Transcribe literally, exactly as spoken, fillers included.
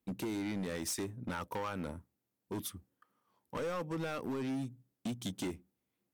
nke iri na ise na-akọwa na otu onye ọbụla nwere ikike